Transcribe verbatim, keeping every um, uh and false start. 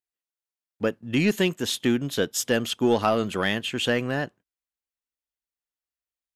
But do you think the students at STEM School Highlands Ranch are saying that?